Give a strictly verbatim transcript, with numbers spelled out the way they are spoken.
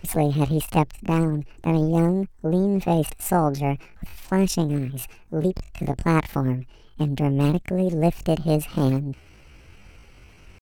Scarcely had he stepped down than a young, lean-faced soldier with flashing eyes leaped to the platform and dramatically lifted his hand.